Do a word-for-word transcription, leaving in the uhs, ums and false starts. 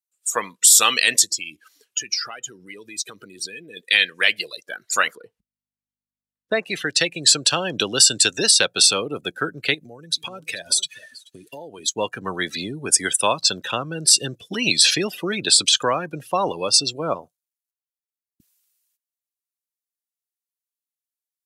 from some entity to try to reel these companies in and, and regulate them, frankly. Thank you for taking some time to listen to this episode of the Kurt and Kate Mornings podcast. We always welcome a review with your thoughts and comments, and please feel free to subscribe and follow us as well.